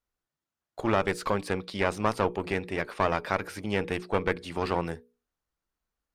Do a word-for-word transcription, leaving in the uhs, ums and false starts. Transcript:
Kulawiec końcem kija zmacał pogięty jak fala kark zwiniętej w kłębek dziwożony.